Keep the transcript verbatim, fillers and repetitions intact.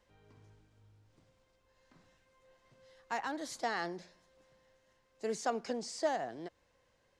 I understand there is some concern